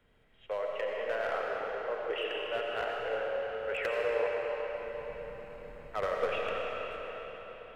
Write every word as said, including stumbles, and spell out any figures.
ساکنین ارزمون به شدت تحت فشار و قرار داشتن.